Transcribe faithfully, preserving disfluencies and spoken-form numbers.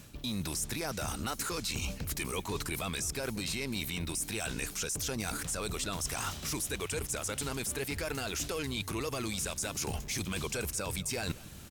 Industriada nadchodzi. W tym roku odkrywamy skarby ziemi w industrialnych przestrzeniach całego Śląska. szóstego czerwca zaczynamy w strefie Karnal Sztolni Królowa Luiza w Zabrzu. siódmego czerwca oficjalnie